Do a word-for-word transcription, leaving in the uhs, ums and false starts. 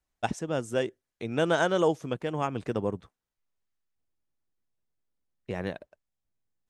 بحسبها ازاي؟ ان انا انا لو في مكانه هعمل كده برضه. يعني